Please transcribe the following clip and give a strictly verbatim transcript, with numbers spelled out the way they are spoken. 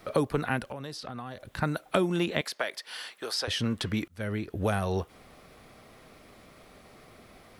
open and honest, and I can only expect your session to be very well